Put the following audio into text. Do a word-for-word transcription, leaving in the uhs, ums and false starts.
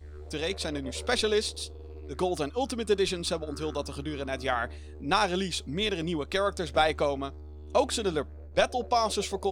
De reeks zijn er nu specialists. De Gold en Ultimate Editions hebben onthuld dat er gedurende het jaar na release meerdere nieuwe characters bijkomen. Ook zullen er Battle Passes verkocht